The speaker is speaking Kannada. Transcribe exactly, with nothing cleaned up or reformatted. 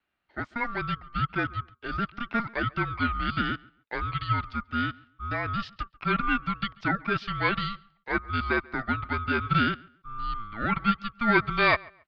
ಹೊಸ ಮನೆಗೆ ಬೇಕಾಗಿದ್ದ ಎಲೆಕ್ಟ್ರಿಕಲ್ ಐಟಮ್ಗಳ ಮೇಲೆ ಅಂಗಡಿಯವ್ರ ಜೊತೆ ನಾನಿಷ್ಟು ಕಡಿಮೆ ದುಡ್ಡಿಗೆ ಚೌಕಾಶಿ ಮಾಡಿ ಅದನ್ನೆಲ್ಲ ತಗೊಂಡ್ ಬಂದೆ ಅಂದ್ರೆ ನೀನ್ ನೋಡ್ಬೇಕಿತ್ತು ಅದನ್ನ.